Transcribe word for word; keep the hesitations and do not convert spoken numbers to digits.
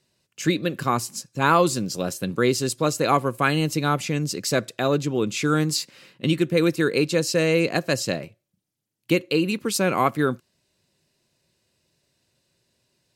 Treatment costs thousands less than braces, plus they offer financing options, accept eligible insurance, and you could pay with your H S A, F S A. Get eighty percent off your